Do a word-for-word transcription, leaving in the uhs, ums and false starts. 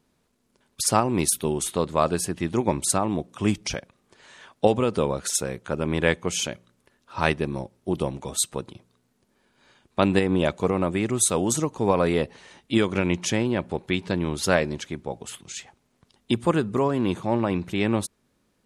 Psalmisto u sto dvadeset drugom psalmu kliče: obradovah se kada mi rekoše, hajdemo u dom Gospodnji. Pandemija koronavirusa uzrokovala je i ograničenja po pitanju zajedničkih bogoslužja. I pored brojnih online prijenosa,